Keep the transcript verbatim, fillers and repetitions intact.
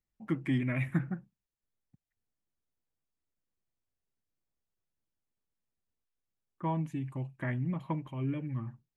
cực kỳ này. Con gì có cánh mà không có lông à?